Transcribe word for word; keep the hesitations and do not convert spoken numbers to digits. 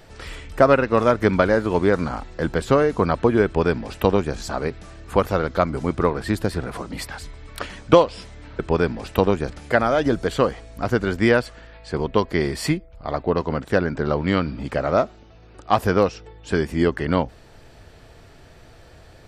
Cabe recordar que en Baleares gobierna el P S O E con apoyo de Podemos, todos ya se sabe, fuerzas del cambio muy progresistas y reformistas. Dos, de Podemos, todos ya. Canadá y el P S O E. Hace tres días se votó que sí al acuerdo comercial entre la Unión y Canadá. Hace dos se decidió que no